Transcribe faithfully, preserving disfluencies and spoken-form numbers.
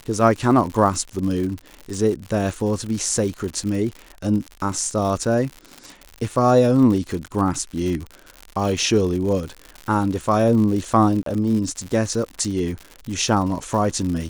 because I cannot grasp the moon. Is it therefore to be sacred to me? And Astarte? If I only could grasp you, I surely would, and if I only find a means to get up to you, you shall not frighten me.